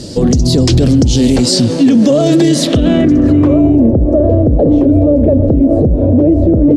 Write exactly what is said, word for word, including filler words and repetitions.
Улетел первым же рейсом. Любовь без памяти, а чувства как птицы.